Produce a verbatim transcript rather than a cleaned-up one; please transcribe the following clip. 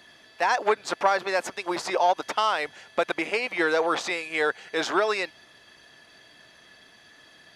That wouldn't surprise me. That's something we see all the time, but the behavior that we're seeing here is really in